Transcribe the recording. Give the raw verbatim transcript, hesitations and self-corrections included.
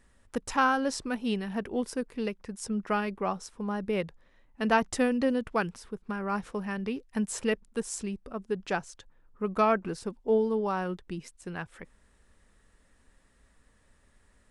The tireless Mahina had also collected some dry grass for my bed, and I turned in at once with my rifle handy and slept the sleep of the just, regardless of all the wild beasts in Africa.